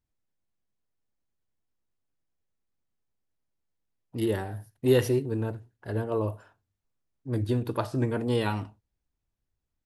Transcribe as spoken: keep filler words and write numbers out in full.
Iya, iya sih bener. Kadang kalau nge-gym tuh pasti dengarnya yang